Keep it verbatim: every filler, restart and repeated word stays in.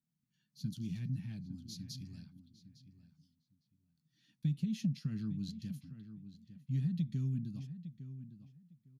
since we hadn't had one since he left. Vacation Treasure was different. You had to go into the